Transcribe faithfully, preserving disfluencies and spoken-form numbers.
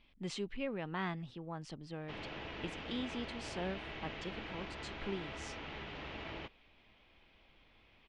The superior man, he once observed, is easy to serve but difficult to please.